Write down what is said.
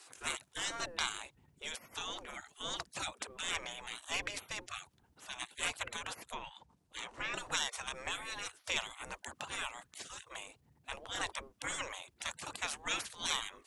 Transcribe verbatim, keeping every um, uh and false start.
that I'm the guy you sold your old coat to buy me my A B C book so that I could go to school. I ran away to the Marionette Theater and the proprietor caught me and wanted to burn me to cook his roast lamb